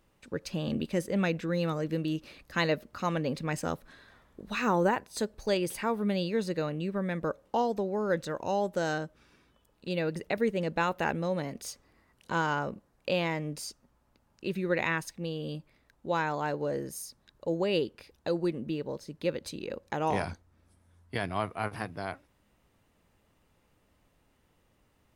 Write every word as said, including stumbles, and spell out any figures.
retain, because in my dream I'll even be kind of commenting to myself, wow, that took place however many years ago, and you remember all the words or all the, you know, everything about that moment. Uh, and if you were to ask me while I was awake, I wouldn't be able to give it to you at all. Yeah. Yeah, no, I've, I've had that.